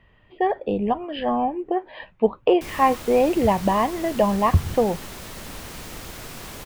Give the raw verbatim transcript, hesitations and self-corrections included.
et l'enjambe pour écraser la balle dans l'arceau.